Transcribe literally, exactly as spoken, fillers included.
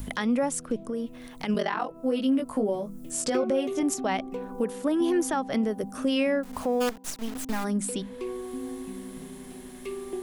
undressed quickly, and without waiting to cool, still bathed in sweat, would fling himself into the clear, cold, sweet-smelling sea.